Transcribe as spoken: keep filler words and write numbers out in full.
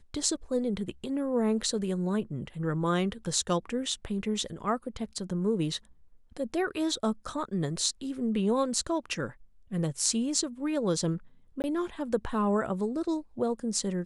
discipline into the inner ranks of the enlightened and remind the sculptors, painters, and architects of the movies that there is a continence even beyond sculpture, and that seas of realism may not have the power of a little well-considered